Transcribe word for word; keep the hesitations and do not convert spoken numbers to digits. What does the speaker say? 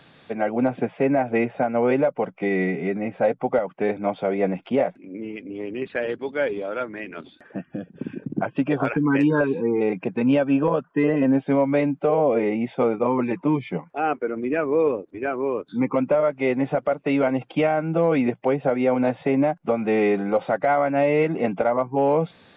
en algunas escenas de esa novela porque en esa época ustedes no sabían esquiar. Ni, ni en esa época y ahora menos. Así que José María, eh, que tenía bigote en ese momento, eh, hizo de doble tuyo. Ah, pero mirá vos, mirá vos. Me contaba que en esa parte iban esquiando y después había una escena donde lo sacaban a él, entrabas vos